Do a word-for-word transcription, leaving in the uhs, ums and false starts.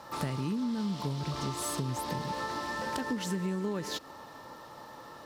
в старинном городе Суздале. Так уж завелось,